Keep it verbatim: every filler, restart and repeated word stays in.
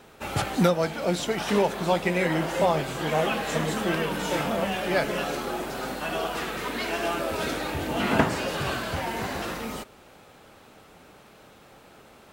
No, I, I switched you off because I can hear you fine without coming through the thing. Yeah.